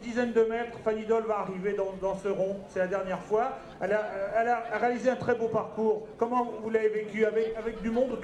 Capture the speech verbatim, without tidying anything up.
Dizaine de mètres, Fanny Doll va arriver dans, dans ce rond, c'est la dernière fois. Elle a, elle a réalisé un très beau parcours. Comment vous l'avez vécu avec, avec du monde